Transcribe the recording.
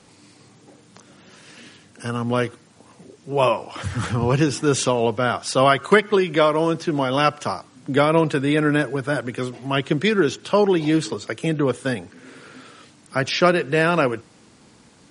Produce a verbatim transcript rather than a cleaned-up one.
And I'm like, whoa, what is this all about? So I quickly got onto my laptop, got onto the internet with that because my computer is totally useless. I can't do a thing. I'd shut it down. I would